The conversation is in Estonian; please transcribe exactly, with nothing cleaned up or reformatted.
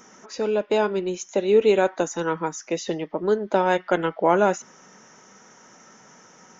Tahaks olla peaminister Jüri Ratase nahas, kes on juba mõnda aega nagu alas